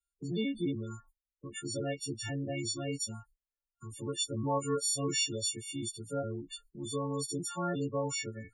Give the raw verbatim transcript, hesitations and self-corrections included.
Duma, which was elected ten days later, and for which the moderate socialists refused to vote, was almost entirely Bolshevik.